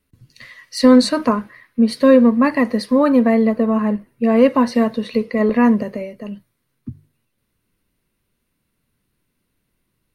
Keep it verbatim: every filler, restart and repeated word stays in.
See on sõda, mis toimub mägedes mooniväljade vahel ja ebaseaduslikel rändeteedel.